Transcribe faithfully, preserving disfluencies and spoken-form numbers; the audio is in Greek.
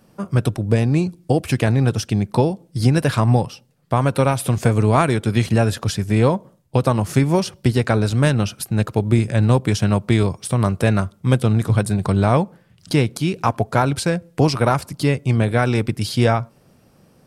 με το που μπαίνει, όποιο και αν είναι το σκηνικό, γίνεται χαμός. Πάμε τώρα στον Φεβρουάριο του δύο χιλιάδες είκοσι δύο, όταν ο Φίβος πήγε καλεσμένος στην εκπομπή Ενώπιος Ενώπιο στον Αντένα με τον Νίκο Χατζηνικολάου και εκεί αποκάλυψε πώς γράφτηκε η μεγάλη επιτυχία